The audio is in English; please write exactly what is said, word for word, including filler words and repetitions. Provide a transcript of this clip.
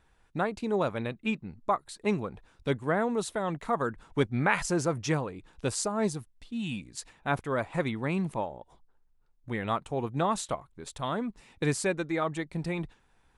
nineteen eleven at Eton, Bucks, England, the ground was found covered with masses of jelly the size of peas after a heavy rainfall. We are not told of nostoc this time. It is said that the object contained